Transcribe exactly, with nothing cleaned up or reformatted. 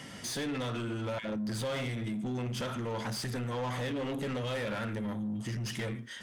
سنة الديزاين يكون شكله حسيت ان هو حلو، ممكن نغير عندي، ما مفيش مشكلة.